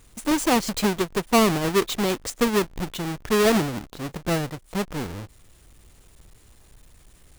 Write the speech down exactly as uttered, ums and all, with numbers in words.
It's this attitude of the farmer which makes the wood pigeon preeminently the bird of February.